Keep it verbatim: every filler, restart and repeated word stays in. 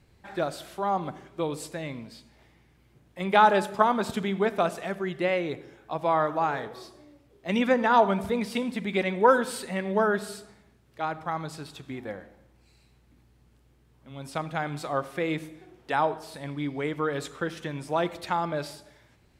us from those things. And God has promised to be with us every day of our lives. And even now, when things seem to be getting worse and worse, God promises to be there. And when sometimes our faith doubts and we waver as Christians, like Thomas,